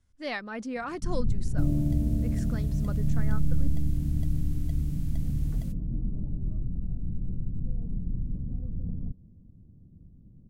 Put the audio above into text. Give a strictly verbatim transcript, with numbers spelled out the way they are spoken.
There, my dear, I told you so, exclaimed his mother triumphantly.